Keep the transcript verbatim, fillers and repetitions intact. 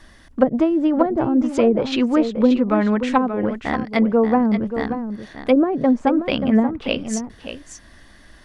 But Daisy went on to say that she wished Winterbourne would travel with them and go round with them. They might know something in that case.